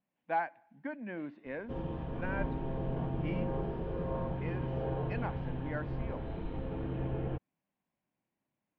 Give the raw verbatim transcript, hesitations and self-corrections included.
that good news is that He is in us and we are sealed.